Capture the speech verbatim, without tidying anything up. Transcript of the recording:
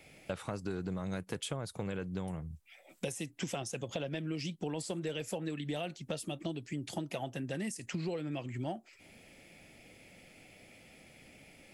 la phrase de, de Margaret Thatcher, est-ce qu'on est là-dedans là ? Bah c'est tout, enfin, c'est à peu près la même logique pour l'ensemble des réformes néolibérales qui passent maintenant depuis une trente, quarantaine d'années. C'est toujours le même argument.